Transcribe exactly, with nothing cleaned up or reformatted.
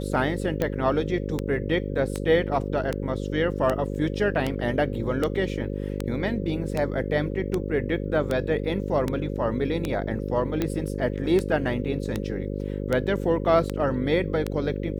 science and technology to predict the state of the atmosphere for a future time and a given location. Human beings have attempted to predict the weather informally for millennia and formally since at least the nineteenth century. Weather forecasts are made by collecting